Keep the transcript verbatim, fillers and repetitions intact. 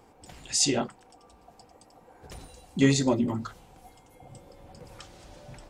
Eh sì, eh. dieci secondi manca.